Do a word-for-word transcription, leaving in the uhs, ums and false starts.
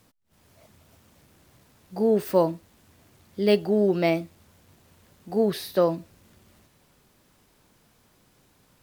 gufo, legume, gusto.